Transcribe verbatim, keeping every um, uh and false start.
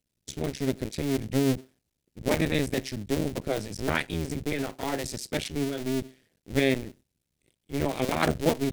just want you to continue to do what it is that you do, because it's not easy being an artist, especially when we, when, you know, a lot of what we